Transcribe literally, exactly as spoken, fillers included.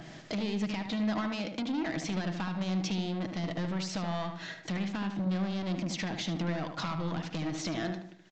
He's a captain in the Army Engineers. He led a five-man team that oversaw thirty-five million dollars in construction throughout Kabul, Afghanistan.